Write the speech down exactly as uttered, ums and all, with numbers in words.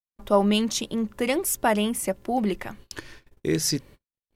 atualmente em transparência pública? Esse